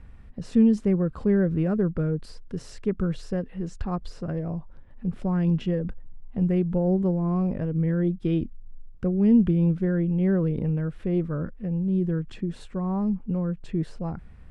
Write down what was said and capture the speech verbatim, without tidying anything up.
As soon as they were clear of the other boats, the skipper set his topsail and flying jib, and they bowled along at a merry gait, the wind being very nearly in their favour, and neither too strong nor too slack.